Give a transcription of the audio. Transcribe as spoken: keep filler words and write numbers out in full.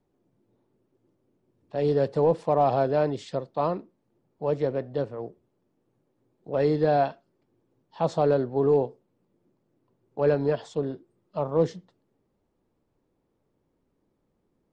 فإذا توفر هذان الشرطان وجب الدفع، وإذا حصل البلوغ ولم يحصل الرشد